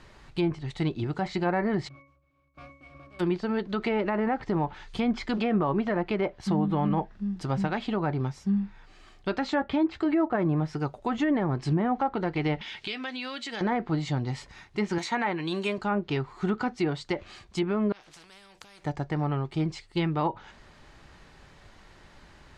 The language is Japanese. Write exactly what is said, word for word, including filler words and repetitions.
現地の人にいぶかしがられるし、見届けられなくても建築現場を見ただけで想像の翼が広がります。私は建築業界にいますが、ここじゅうねんは図面を描くだけで現場に用事がないポジションです。ですが、社内の人間関係をフル活用して、自分が図面を描いた建物の建築現場を